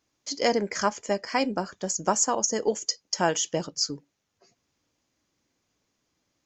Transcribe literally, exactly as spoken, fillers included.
leitet er dem Kraftwerk Heimbach das Wasser aus der Urfttalsperre zu.